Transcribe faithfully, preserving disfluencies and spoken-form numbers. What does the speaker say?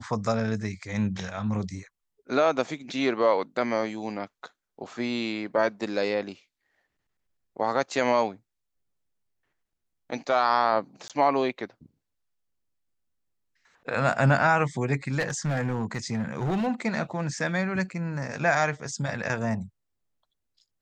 مفضلة لديك عند عمرو دياب؟ لا ده في كتير بقى قدام عيونك، وفي بعد الليالي، وحاجات ياما أوي. انت ع- بتسمع له ايه كده؟ أنا أنا أعرف ولكن لا أسمع له كثيرا. هو ممكن أكون سامع له لكن لا أعرف أسماء الأغاني.